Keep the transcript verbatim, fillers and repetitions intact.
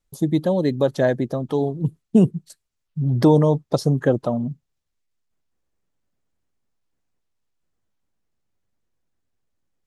Coffee पीता हूँ और एक बार चाय पीता हूँ, तो दोनों पसंद करता हूँ मैं।